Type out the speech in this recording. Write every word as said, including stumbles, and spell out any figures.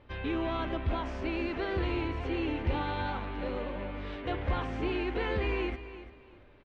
You are the possibility, God, the possibility.